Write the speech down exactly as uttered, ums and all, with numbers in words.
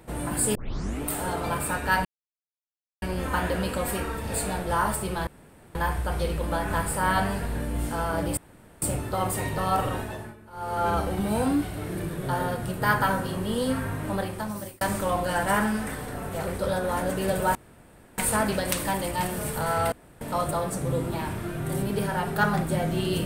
masih uh, merasakan pandemi covid sembilan belas di mana terjadi pembatasan uh, di sektor-sektor uh, umum. Uh, kita tahun ini pemerintah memberikan kelonggaran ya untuk leluasa, lebih leluasa dibandingkan dengan uh, tahun-tahun sebelumnya. Dan ini diharapkan menjadi